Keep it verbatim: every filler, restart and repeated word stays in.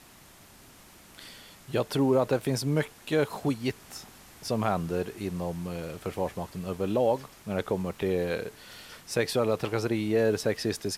Jag tror att det finns mycket skit som händer inom Försvarsmakten överlag när det kommer till sexuella trakasserier, sexistisk